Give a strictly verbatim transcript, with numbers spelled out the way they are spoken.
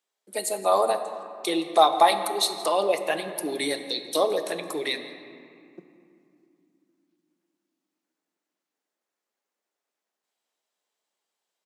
Estoy pensando ahora que el papá incluso todo lo están encubriendo y todo lo están encubriendo.